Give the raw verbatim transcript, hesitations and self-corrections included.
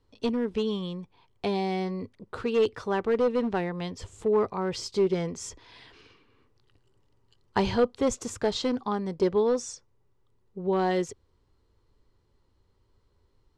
intervene and create collaborative environments for our students. I hope this discussion on the D I B Ls was